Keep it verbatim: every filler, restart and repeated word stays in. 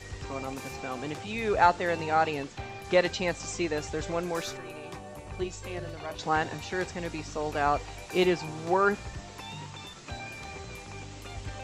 going on with this film. And if you out there in the audience get a chance to see this, there's one more screening. Please stand in the rush line. I'm sure it's going to be sold out. It is worth